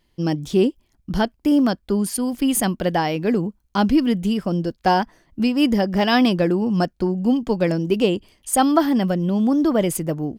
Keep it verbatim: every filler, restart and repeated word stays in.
ಮಧ್ಯೆ, ಭಕ್ತಿ ಮತ್ತು ಸೂಫಿ ಸಂಪ್ರದಾಯಗಳು ಅಭಿವೃದ್ಧಿ ಹೊಂದುತ್ತಾ ವಿವಿಧ ಘರಾಣೆಗಳು ಮತ್ತು ಗುಂಪುಗಳೊಂದಿಗೆ ಸಂವಹನವನ್ನು ಮುಂದುವರೆಸಿದವು.